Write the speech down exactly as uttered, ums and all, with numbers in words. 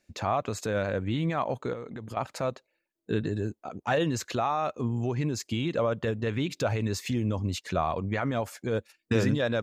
Tat, was der Herr Wehinger auch ge- gebracht hat. Äh, allen ist klar, wohin es geht, aber der, der Weg dahin ist vielen noch nicht klar. Und wir haben ja auch, äh, wir mhm. sind ja in der